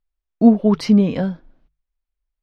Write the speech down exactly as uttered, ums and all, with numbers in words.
Urutineret.